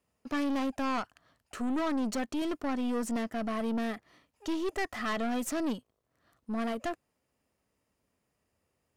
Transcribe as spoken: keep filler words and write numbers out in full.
तपाईलाई त ठुलो अनि जटिल परियोजनाका बारेमा केही त थाहा रहेछ नि। मलाई त